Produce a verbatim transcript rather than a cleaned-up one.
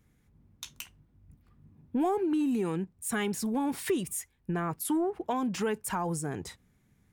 one million times one fifth na two hundred thousand.